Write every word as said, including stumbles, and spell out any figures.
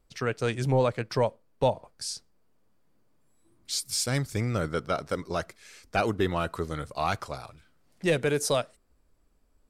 directly is more like a drop box. It's the same thing though. That that, that like that would be my equivalent of iCloud. Yeah, but it's like